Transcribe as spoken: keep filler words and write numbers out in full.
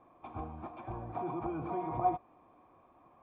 There's a bit of syncopation.